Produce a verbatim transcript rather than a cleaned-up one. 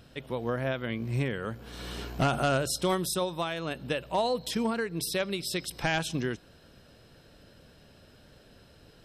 Like what we're having here, uh, a storm so violent that all two hundred seventy-six passengers